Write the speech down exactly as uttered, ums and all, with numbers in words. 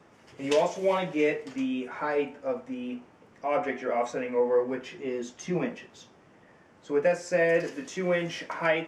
And you also want to get the height of the object you're offsetting over, which is two inches. So with that said, the two inch height